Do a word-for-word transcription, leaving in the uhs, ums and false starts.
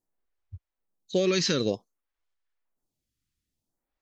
Solo hay cerdo.